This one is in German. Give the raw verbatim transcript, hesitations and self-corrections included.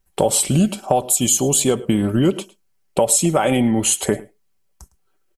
Das Lied hat sie so sehr berührt, dass sie weinen musste.